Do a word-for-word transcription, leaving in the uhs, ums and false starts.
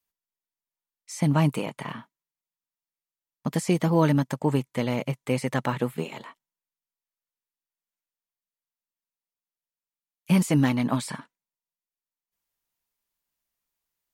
Sen vain tietää. Mutta siitä huolimatta kuvittelee, ettei se tapahdu vielä. Ensimmäinen osa.